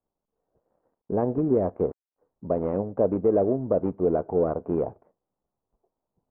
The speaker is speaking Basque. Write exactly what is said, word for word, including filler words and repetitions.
Langileak ez, baina ehunka bidelagun badituelako argiak.